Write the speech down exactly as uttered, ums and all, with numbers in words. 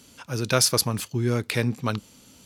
Also das, was man früher kennt, man